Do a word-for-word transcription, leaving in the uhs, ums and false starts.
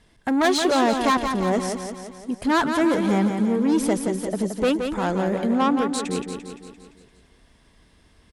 Unless you are a capitalist, you cannot visit him in the recesses of his bank parlor in Lombard Street.